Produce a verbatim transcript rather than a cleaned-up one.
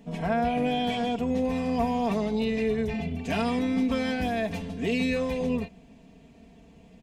I read one you down by the old